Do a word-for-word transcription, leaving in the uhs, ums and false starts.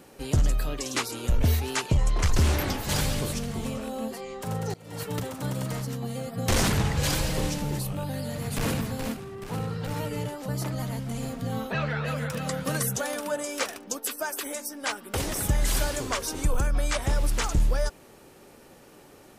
The on the code and easy on the feet. That's when the money doesn't wake up. Smoking like a drink up. I gotta whistle like a thing blow. When it's spraying with it, yeah. Boots fast to hit your noggin. In the same sudden motion, you heard me, your head was talking. Way up.